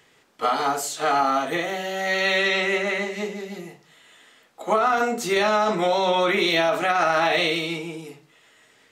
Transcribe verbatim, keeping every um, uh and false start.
Passare, quanti amori avrai,